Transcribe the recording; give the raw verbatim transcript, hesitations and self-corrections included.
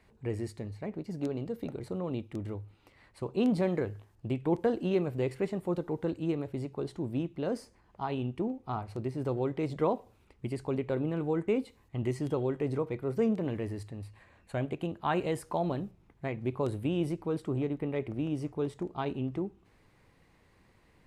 resistance, right, which is given in the figure, so no need to draw. So in general, the total E M F, the expression for the total E M F is equals to V plus I into R. So this is the voltage drop, which is called the terminal voltage, and this is the voltage drop across the internal resistance. So I am taking I as common, right, because V is equals to, here you can write V is equals to I into